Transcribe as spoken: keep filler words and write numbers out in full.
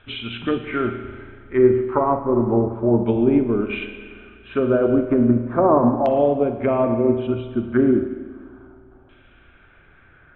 The Scripture is profitable for believers so that we can become all that God wants us to be.